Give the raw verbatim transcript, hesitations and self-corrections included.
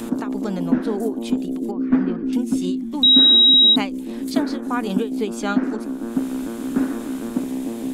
大部分的农作物却抵不过寒流的侵袭，路在像是花莲瑞穗乡附近。